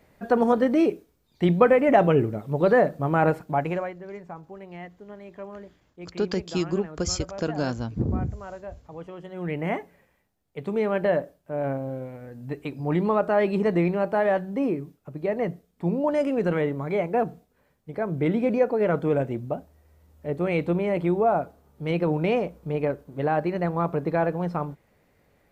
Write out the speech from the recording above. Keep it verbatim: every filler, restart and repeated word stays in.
මොහොතේදී තිබ්බට වැඩිය ඩබල් වුණා. මොකද මම අර බටහිර වෛද්‍යවරුන් සම්පූර්ණයෙන් ඈත් වුණා නේ ක්‍රම වලින්. Кто такие группа сектор газа? පාටම අරක අවශෝෂණය වුණේ නැහැ. එතුමිය මට මුලින්ම වතාවේ ගිහිලා දෙවෙනි වතාවේ යද්දී අපි කියන්නේ තුන් ගුණයකින් විතර වැඩි. මගේ ඇඟ නිකන් බෙලි ගෙඩියක් වගේ රතු වෙලා තිබ්බා. එතුමිය එතුමිය කිව්වා මේක වුණේ මේක වෙලා තියෙන දැන් ඔයා ප්‍රතිකාරකමේ